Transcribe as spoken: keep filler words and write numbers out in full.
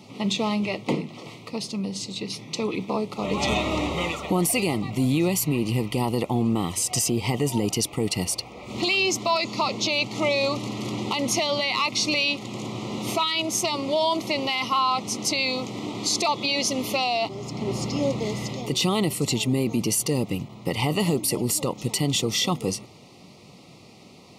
and try and get the customers to just totally boycott it. Once again, the U S media have gathered en masse to see Heather's latest protest. Please boycott J. Crew until they actually find some warmth in their heart to stop using fur. The China footage may be disturbing, but Heather hopes it will stop potential shoppers